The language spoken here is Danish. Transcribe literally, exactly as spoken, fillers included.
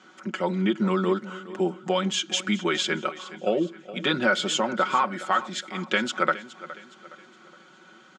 klokken nitten nul nul på Vojens Speedway Center. Og i den her sæson, der har vi faktisk en dansker, der